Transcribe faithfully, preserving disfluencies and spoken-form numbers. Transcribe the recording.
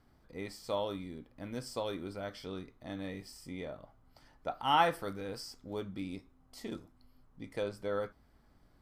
a solute, and this solute was actually NaCl. The I for this would be two, because there are